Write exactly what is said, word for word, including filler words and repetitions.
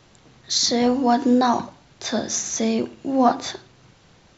Say what now? Say what?